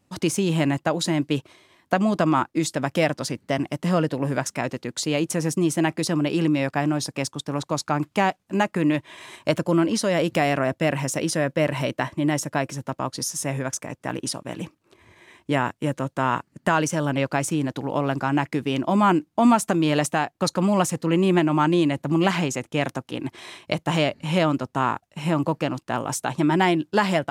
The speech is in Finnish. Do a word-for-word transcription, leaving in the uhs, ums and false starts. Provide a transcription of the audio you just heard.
johti siihen, että useampi tai muutama ystävä kertoi sitten, että he oli tullut hyväksikäytetyksi. Ja itse asiassa niissä näkyy semmoinen ilmiö, joka ei noissa keskusteluissa koskaan kä- näkynyt, että kun on isoja ikäeroja perheessä, isoja perheitä, niin näissä kaikissa tapauksissa se hyväksikäyttäjä oli isoveli. Ja, ja tota, tämä oli sellainen, joka ei siinä tullut ollenkaan näkyviin Oman, omasta mielestä, koska mulla se tuli nimenomaan niin, että mun läheiset kertokin, että he, he, on, tota, he on kokenut tällaista. Ja mä näin läheltä